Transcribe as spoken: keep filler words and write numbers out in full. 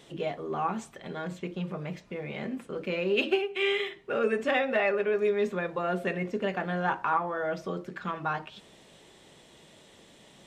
get lost, and I'm speaking from experience, okay? So the time that I literally missed my bus and it took like another hour or so to come back